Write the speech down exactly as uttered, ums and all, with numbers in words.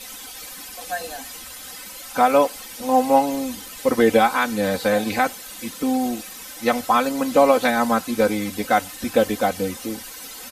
Kalau ngomong perbedaan ya, saya lihat itu yang paling mencolok saya amati dari dekade, tiga dekade itu